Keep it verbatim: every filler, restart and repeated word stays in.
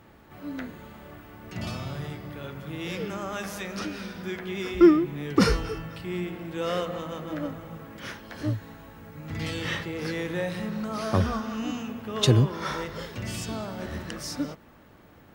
कभी ना जिंदगी में की राह मिलके रहना हमको चलो।